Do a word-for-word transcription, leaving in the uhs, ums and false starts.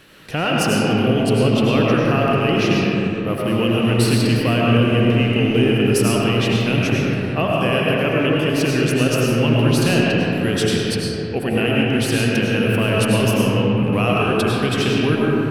Wisconsin holds a much larger population. Roughly one hundred sixty-five million people live in the South Asian country. Of that, the government considers less than one percent Christians. Over ninety percent identify as Muslim. Robert, a Christian worker,